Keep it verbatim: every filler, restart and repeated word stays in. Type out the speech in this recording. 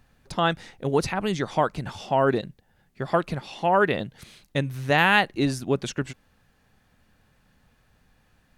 time. And what's happening is your heart can harden. Your heart can harden, and that is what the scripture